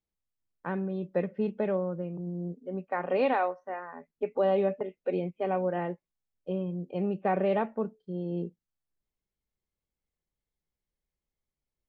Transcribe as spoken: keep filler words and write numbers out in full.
a mi perfil, pero de mi, de mi carrera, o sea, que pueda yo hacer experiencia laboral en, en mi carrera, porque